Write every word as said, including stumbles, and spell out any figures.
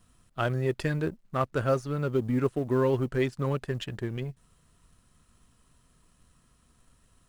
I'm the attendant, not the husband of a beautiful girl who pays no attention to me.